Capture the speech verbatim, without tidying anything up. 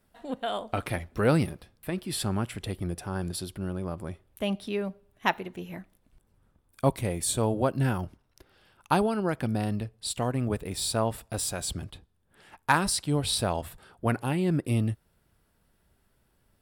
will. Okay, brilliant. Thank you so much for taking the time. This has been really lovely. Thank you. Happy to be here. Okay, so what now? I want to recommend starting with a self-assessment. Ask yourself, when I am in